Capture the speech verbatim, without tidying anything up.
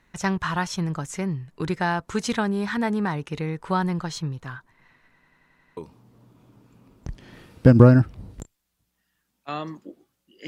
가장 바라시는 것은 우리가 부지런히 하나님 알기를 구하는 것입니다. Ben Briner. Um,